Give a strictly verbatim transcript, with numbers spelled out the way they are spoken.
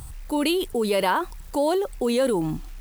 कुडी उयरा कोल उयरूम।